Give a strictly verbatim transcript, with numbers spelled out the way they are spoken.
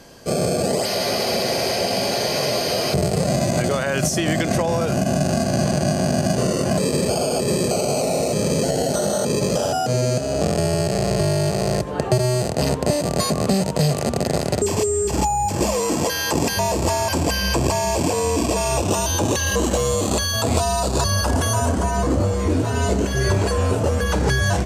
Now go ahead and see if you control it.